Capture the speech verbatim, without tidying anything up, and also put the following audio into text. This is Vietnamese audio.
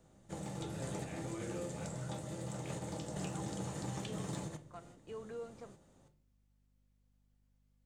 Còn yêu đương trong